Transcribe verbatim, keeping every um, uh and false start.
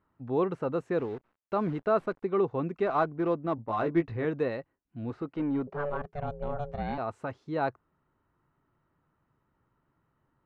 Board ಸದಸ್ಯರು ತಮ್ ಹಿತಾಸಕ್ತಿಗಳು ಹೊಂದಿಕೆ ಆಗ್ದಿರೋದ್ನ ಬಾಯ್ಬಿಟ್ ಹೇಳ್ದೆ ಮುಸುಕಿನ್ ಯುದ್ಧ ಮಾಡ್ತಿರೋದ್ ನೋಡಿದ್ರೆ ಅಸಹ್ಯ ಆಗ್ತಿದೆ.